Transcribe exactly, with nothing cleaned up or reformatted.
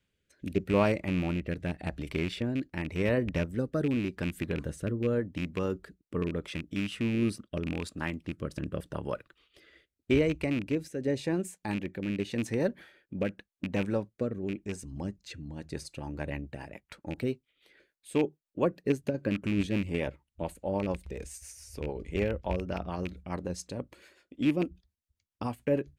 Deploy and monitor the application, and here developer only configure the server, debug production issues, almost ninety percent of the work. A I can give suggestions and recommendations here, but developer role is much much stronger and direct. Okay, so what is the conclusion here of all of this? So here all the all are the step. Even after